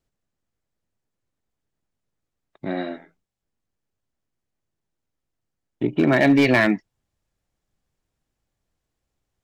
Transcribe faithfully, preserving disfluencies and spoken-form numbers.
À, thì khi mà em đi làm